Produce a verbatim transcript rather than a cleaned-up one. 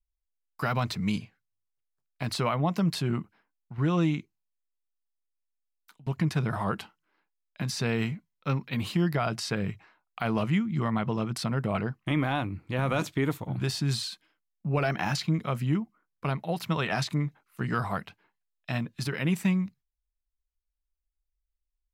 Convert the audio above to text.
grab onto me. And so I want them to really look into their heart and say, uh, and hear God say, I love you. You are my beloved son or daughter. Amen. Yeah, that's beautiful. This is what I'm asking of you, but I'm ultimately asking for your heart. And is there anything